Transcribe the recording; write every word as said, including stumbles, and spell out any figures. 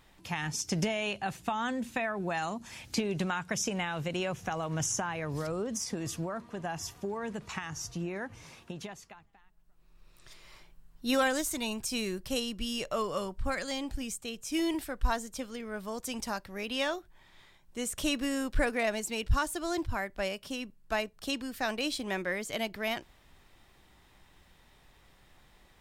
Cast today, a fond farewell to Democracy Now! Video fellow Messiah Rhodes, who's worked with us for the past year. He just got back. You are listening to K B O O Portland. Please stay tuned for Positively Revolting Talk Radio. This K B O O program is made possible in part by a K- by K B O O Foundation members and a grant